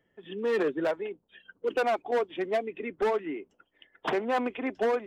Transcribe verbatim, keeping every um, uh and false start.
τις μέρες. Δηλαδή, όταν ακούω ότι σε μια μικρή πόλη, σε μια μικρή πόλη